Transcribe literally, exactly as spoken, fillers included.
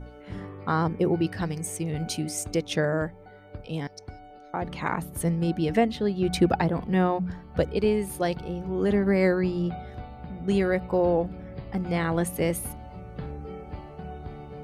Um, it will be coming soon to Stitcher and podcasts and maybe eventually YouTube. I don't know, but it is like a literary, lyrical analysis